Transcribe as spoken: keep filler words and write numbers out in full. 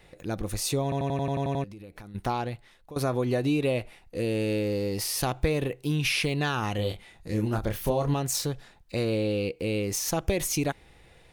la professione, dire cantare, cosa voglia dire eh, saper inscenare eh, una performance e, e sapersi raccontare